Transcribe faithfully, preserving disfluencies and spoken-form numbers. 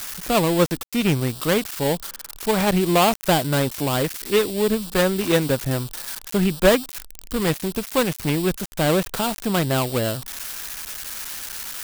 The fellow was exceedingly grateful, for had he lost that knight's life, it would have been the end of him. So he begged permission to furnish me with the stylish costume I now wear.